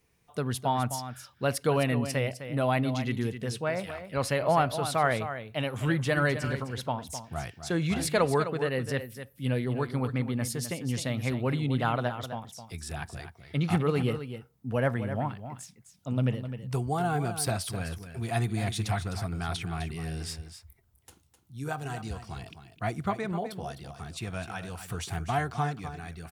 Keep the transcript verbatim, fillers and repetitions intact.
the response, let's go in and say, no, I need you to do it this way. It'll say, oh, I'm so sorry. And it regenerates a different response. Right. So you just got to work with it as if, you know, you're working with maybe an assistant and you're saying, hey, what do you need out of that response? Exactly. And you can really get whatever you want. It's, it's unlimited. The one I'm obsessed with, we, I think we actually talked about this on the mastermind, is you have an ideal client, right? You probably have multiple ideal clients. You have an ideal first-time buyer client. You have an ideal